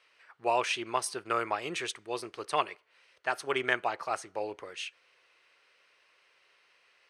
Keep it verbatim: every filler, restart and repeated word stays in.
while she must have known my interest wasn't platonic. That's what he meant by classic bowl approach.